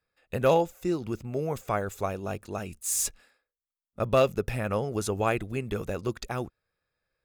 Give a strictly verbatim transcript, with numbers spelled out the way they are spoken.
and all filled with more firefly-like lights. Above the panel was a wide window that looked out.